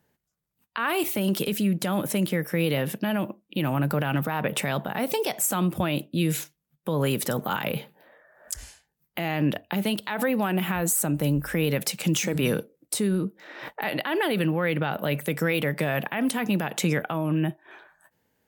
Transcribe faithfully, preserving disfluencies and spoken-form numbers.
I think if you don't think you're creative, and I don't, you know, want to go down a rabbit trail, but I think at some point you've believed a lie. And I think everyone has something creative to contribute to. I'm not even worried about like the greater good. I'm talking about to your own